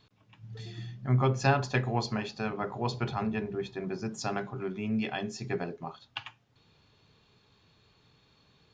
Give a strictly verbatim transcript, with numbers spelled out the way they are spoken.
Im Konzert der Großmächte war Großbritannien durch den Besitz seiner Kolonien die einzige Weltmacht.